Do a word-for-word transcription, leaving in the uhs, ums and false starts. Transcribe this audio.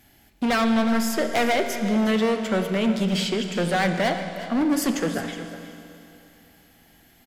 Planlaması evet bunları çözmeye girişir, çözer de ama nasıl çözer?